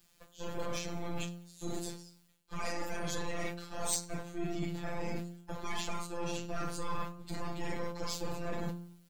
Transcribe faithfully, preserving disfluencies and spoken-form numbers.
żeby osiągnąć sukces. Kolejne wrażenie Cost and Pretty Penny, okoliczność bardzo drogiego, kosztownego